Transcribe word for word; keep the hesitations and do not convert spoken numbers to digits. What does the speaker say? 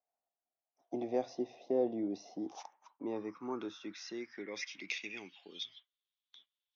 Il versifia lui aussi, mais avec moins de succès que lorsqu'il écrivait en prose.